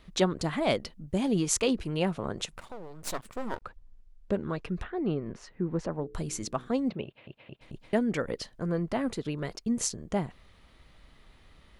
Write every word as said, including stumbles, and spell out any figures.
jumped ahead, barely escaping the avalanche of coral and soft rock. But my companions, who were several paces behind me, under it and undoubtedly met instant death.